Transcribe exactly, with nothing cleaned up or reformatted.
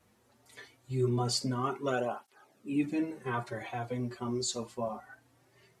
You must not let up, even after having come so far.